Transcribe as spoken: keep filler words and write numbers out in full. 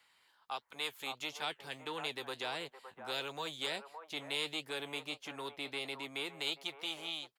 अपने फ्रिज शा ठंडे होने दे बजाए गर्म होइयै चीनै दी गर्मी गी चुनौती देने दी मेद नेईं कीती ही।